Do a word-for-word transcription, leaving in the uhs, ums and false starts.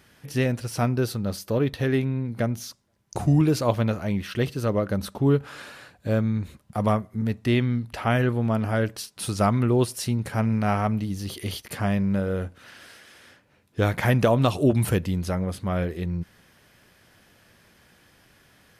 sehr interessant ist und das Storytelling ganz cool ist, auch wenn das eigentlich schlecht ist, aber ganz cool. Ähm, aber mit dem Teil, wo man halt zusammen losziehen kann, da haben die sich echt kein, äh, ja, keinen Daumen nach oben verdient, sagen wir es mal in